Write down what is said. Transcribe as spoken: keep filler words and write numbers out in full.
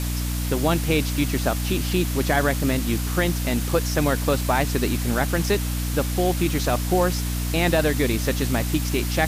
the one-page Future Self cheat sheet, which I recommend you print and put somewhere close by so that you can reference it, the full Future Self course, and other goodies such as my Peak State checklist,